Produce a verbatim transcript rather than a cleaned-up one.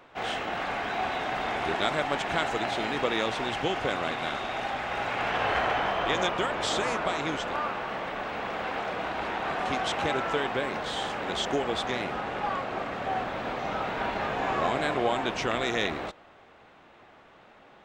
Did not have much confidence in anybody else in his bullpen right now. In the dirt, saved by Houston. Keeps Kent at third base in a scoreless game. One and one to Charlie Hayes.